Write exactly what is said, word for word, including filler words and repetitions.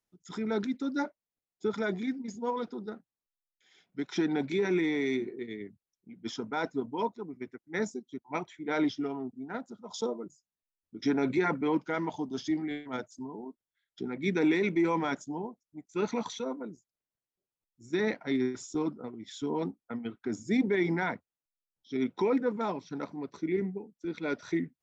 צריכים להגיד תודה. צריך להגיד מזמור לתודה. וכשנגיע ל... בשבת בבוקר, בבית הכנסת, כשנאמר תפילה לשלום המדינה, צריך לחשוב על זה. וכשנגיע בעוד כמה חודשים לעצמאות, כשנגיד הלל ביום העצמאות, נצטרך לחשוב על זה. זה היסוד הראשון, המרכזי בעיניי, שכל דבר שאנחנו מתחילים בו, צריך להתחיל